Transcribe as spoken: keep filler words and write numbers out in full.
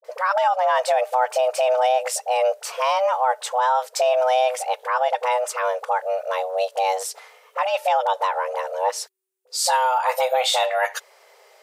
Probably holding on to in fourteen-team leagues. In ten or twelve-team leagues, it probably depends how important my week is. How do you feel about that rundown, Lewis? So, I think we should rec-